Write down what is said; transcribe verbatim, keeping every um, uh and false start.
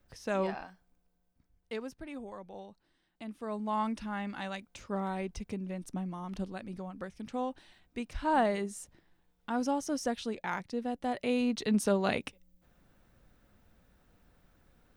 So yeah. It was pretty horrible. And for a long time, I like tried to convince my mom to let me go on birth control because I was also sexually active at that age. And so like,